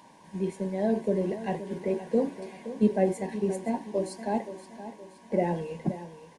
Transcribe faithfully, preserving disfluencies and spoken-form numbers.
Diseñado por el arquitecto y paisajista Oscar Prager.